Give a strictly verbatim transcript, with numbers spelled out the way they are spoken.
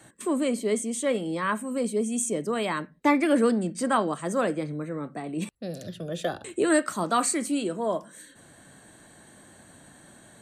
付费学习摄影呀，付费学习写作呀。但是这个时候你知道我还做了一件什么事吗，百丽？嗯，什么事？因为考到市区以后